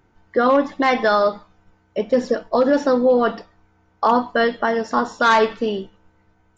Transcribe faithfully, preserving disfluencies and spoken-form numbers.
Gold Medal, it is the oldest award offered by the Society.